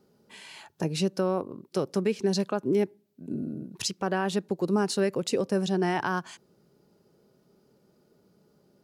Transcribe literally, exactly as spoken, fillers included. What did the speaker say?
Takže to, to, to bych neřekla. Mně připadá, že pokud má člověk oči otevřené a